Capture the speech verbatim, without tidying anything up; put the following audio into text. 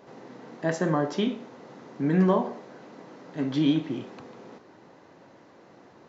S M R T, MinLaw, and G E P.